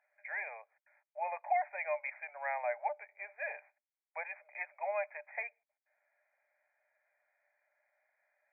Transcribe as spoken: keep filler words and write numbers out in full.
drill. Well, of course they're gonna be sitting around like, what the, is this? But it's it's going to take